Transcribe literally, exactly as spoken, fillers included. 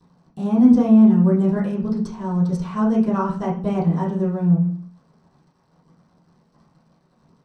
Anne and Diana were never able to tell just how they got off that bed and out of the room.